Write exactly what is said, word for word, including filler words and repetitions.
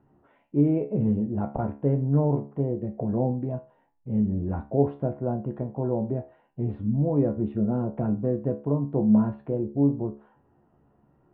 Y en la parte norte de Colombia, en la costa atlántica en Colombia, es muy aficionada, tal vez de pronto más que el fútbol.